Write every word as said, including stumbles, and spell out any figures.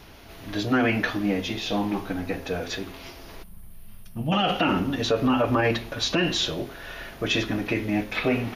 There's no ink on the edges, so I'm not going to get dirty. And what I've done is I've, I've made a stencil which is going to give me a clean